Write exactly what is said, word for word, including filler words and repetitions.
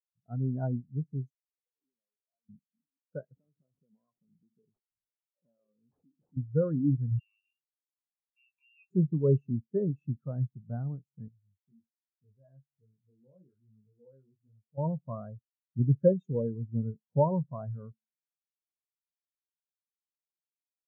I mean, I this is sometimes him often because uh, she, she's very even. This is the way she thinks. She tries to balance things. She was asked the, the lawyer, you know, the lawyer was going to qualify, the defense lawyer was going to qualify her.